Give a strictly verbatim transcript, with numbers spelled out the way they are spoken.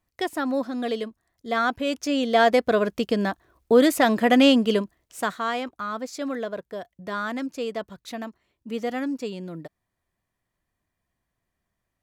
മിക്ക സമൂഹങ്ങളിലും ലാഭേച്ഛയില്ലാതെ പ്രവർത്തിക്കുന്ന ഒരു സംഘടനയെങ്കിലും സഹായം ആവശ്യമുള്ളവർക്ക് ദാനം ചെയ്ത ഭക്ഷണം വിതരണം ചെയ്യുന്നുണ്ട്.